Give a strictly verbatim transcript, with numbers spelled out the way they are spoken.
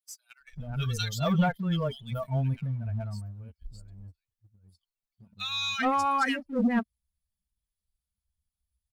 Saturday. That, that was actually that was actually like the, the only thing that I had on my list that I missed. Oh, I, oh, I just